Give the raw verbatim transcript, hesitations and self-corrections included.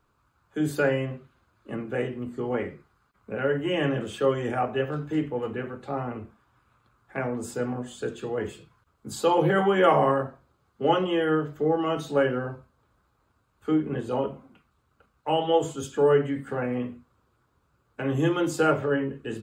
Hussein invading Kuwait. There again, it'll show you how different people at different times handled a similar situation. And so here we are, one year, four months later, Putin has almost destroyed Ukraine, and human suffering is